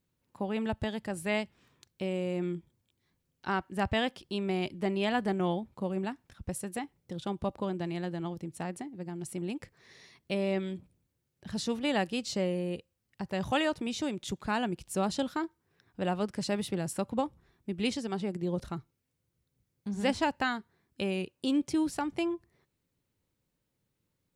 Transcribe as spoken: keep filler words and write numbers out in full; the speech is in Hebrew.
קוראים לפרק הזה, זה הפרק עם דניאלה דנור, קוראים לה, תחפש את זה, תרשום פופקורן דניאלה דנור ותמצא את זה, וגם נשים לינק. חשוב לי להגיד שאתה יכול להיות מישהו עם תשוקה למקצוע שלך, ולעבוד קשה בשביל לעסוק בו, מבלי שזה מה שיגדיר אותך. זה שאתה into something,